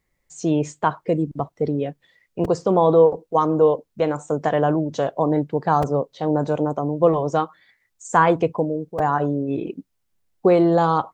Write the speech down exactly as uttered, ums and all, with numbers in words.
si stack di batterie. In questo modo, quando viene a saltare la luce o nel tuo caso c'è una giornata nuvolosa, sai che comunque hai quella